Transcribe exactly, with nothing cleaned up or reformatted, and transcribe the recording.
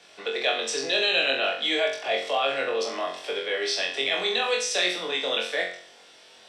But the government says, no, no, no, no, no, you have to pay five hundred dollars a month for the very same thing. And we know it's safe and legal in effect,